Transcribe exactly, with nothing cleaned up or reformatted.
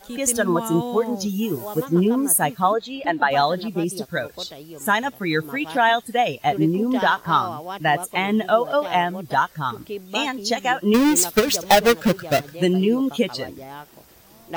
Focused on what's important to you with Noom's psychology and biology-based approach. Sign up for your free trial today at Noom dot com. That's N O O M dot com. And check out Noom's first ever cookbook, The Noom Kitchen.